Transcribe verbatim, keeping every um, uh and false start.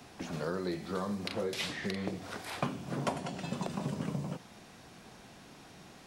It's an early drum type machine.